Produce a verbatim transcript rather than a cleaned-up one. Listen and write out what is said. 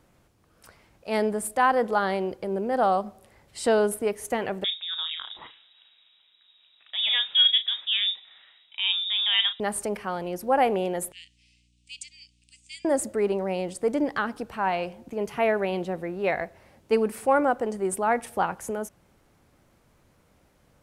And this dotted line in the middle shows the extent of the nesting colonies. What I mean is that they didn't, within this breeding range, they didn't occupy the entire range every year. They would form up into these large flocks, and those